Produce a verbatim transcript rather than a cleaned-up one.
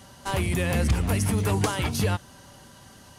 Rise to the right.